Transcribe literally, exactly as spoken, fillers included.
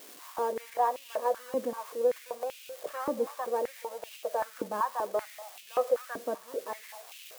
निगरानी बढ़ा दी है, जहां सूरजपुर में छह बिस्तर वाले कोविड अस्पताल के बाद अब ब्लॉक स्तर पर भी